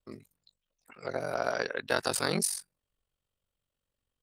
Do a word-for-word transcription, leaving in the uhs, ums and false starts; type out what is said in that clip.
uh, data science.